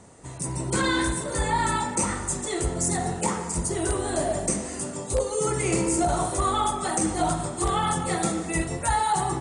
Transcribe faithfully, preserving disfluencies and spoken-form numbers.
Who needs a home when the heart can be broken?